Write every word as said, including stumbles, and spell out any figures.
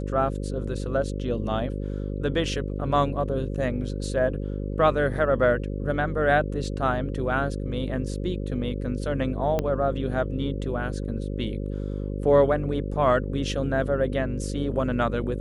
drafts of the Celestial Life, the bishop, among other things, said, "Brother Heribert, remember at this time to ask me and speak to me concerning all whereof you have need to ask and speak. For when we part, we shall never again see one another with